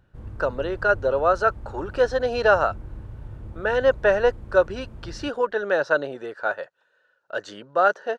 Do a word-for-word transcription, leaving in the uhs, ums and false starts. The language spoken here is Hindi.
कमरे का दरवाज़ा खुल कैसे नहीं रहा? मैंने पहले कभी किसी होटल में ऐसा नहीं देखा है। अजीब बात है।